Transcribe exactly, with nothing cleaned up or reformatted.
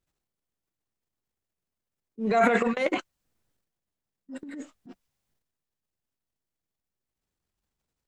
Um lugar pra comer?